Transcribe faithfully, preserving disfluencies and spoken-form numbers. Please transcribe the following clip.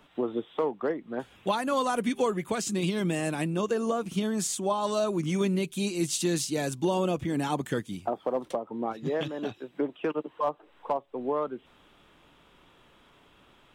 was just so great, man. Well, I know a lot of people are requesting to hear, man. I know they love hearing Swalla with you and Nikki. It's just, yeah, it's blowing up here in Albuquerque. That's what I'm talking about. Yeah, man, it's, it's been killing across, across the world. It's